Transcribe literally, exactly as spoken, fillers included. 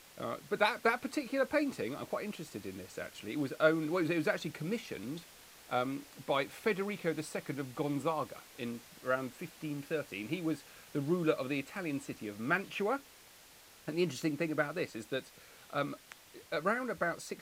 Uh, but that, that particular painting, I'm quite interested in this actually. It was owned. Well, it, was, it was actually commissioned um, by Federico the Second of Gonzaga in around fifteen thirteen. He was the ruler of the Italian city of Mantua. And the interesting thing about this is that um, around about six